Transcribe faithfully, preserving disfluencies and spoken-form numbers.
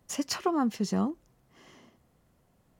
새처럼한 표정.